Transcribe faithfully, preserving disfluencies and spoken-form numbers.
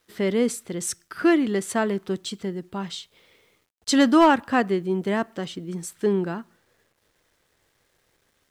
ferestre, scările sale tocite de pași, cele două arcade din dreapta și din stânga,